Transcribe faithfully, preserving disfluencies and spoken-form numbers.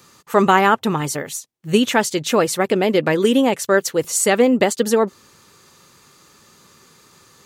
From Bioptimizers, the trusted choice recommended by leading experts with seven best absorbed